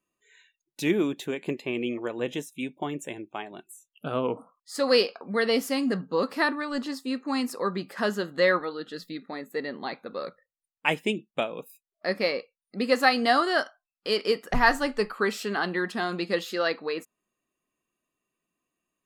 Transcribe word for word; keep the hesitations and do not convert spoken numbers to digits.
due to it containing religious viewpoints and violence. Oh. So wait, were they saying the book had religious viewpoints, or because of their religious viewpoints they didn't like the book? I think both. Okay, because I know that it, it has, like, the Christian undertone because she, like, waits